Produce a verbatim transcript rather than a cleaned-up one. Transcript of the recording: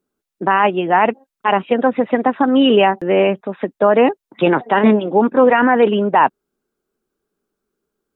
va a llegar para ciento sesenta familias de estos sectores que no están en ningún programa del INDAP.